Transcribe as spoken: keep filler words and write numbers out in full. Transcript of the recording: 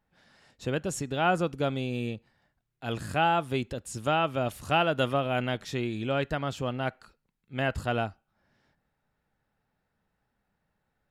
שבאמת הסדרה הזאת גם היא הלכה והתעצבה והפכה לדבר הענק שהיא לא הייתה משהו ענק מההתחלה.